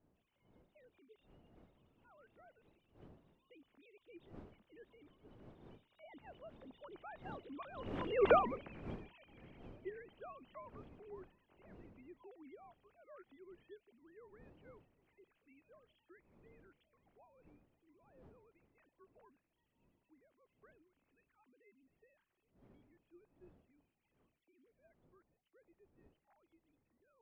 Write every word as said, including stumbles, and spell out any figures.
To assist you, a team of experts ready to dish all you need to know.